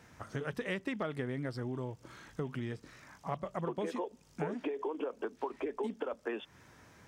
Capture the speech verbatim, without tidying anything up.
Este, este y para el que venga seguro, Euclides. A, a propósito... ¿Por qué, ¿eh? ¿por qué, contra, por qué contrapeso?